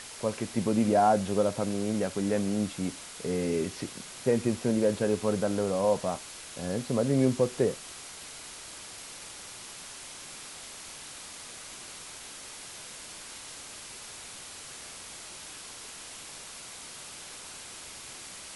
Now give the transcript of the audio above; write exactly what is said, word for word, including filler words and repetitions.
qualche tipo di viaggio con la famiglia, con gli amici, e se, se hai intenzione di viaggiare fuori dall'Europa, eh, insomma dimmi un po' te.